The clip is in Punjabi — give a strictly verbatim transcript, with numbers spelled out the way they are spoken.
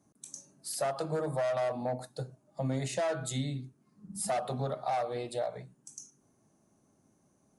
ਸਤਿਗੁਰ ਵਾਲਾ ਮੁਖਤ ਹਮੇਸ਼ਾ ਜੀਅ ਸਤਿਗੁਰ ਆਵੇ ਜਾਵੇ